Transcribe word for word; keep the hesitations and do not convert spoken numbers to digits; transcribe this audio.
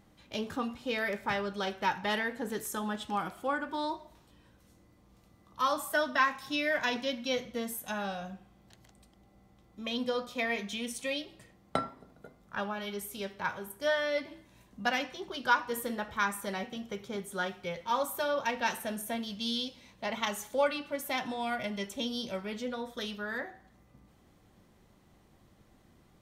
and compare if I would like that better, because it's so much more affordable. Also back here, I did get this uh, mango carrot juice drink. I wanted to see if that was good, but I think we got this in the past and I think the kids liked it. Also, I got some Sunny D that has forty percent more in the tangy original flavor.